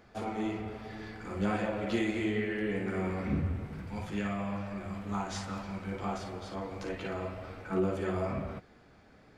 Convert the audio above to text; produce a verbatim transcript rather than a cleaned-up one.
I mean, um, y'all helped me get here, and um, one for y'all, you know, a lot of stuff would have been possible, so I want to thank y'all. I love y'all.